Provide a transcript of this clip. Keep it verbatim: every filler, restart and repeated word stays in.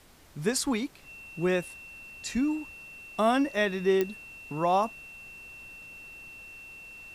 this week with two unedited raw